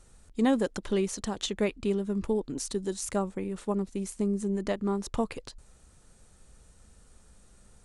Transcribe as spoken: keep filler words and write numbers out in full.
You know that the police attach a great deal of importance to the discovery of one of these things in the dead man's pocket.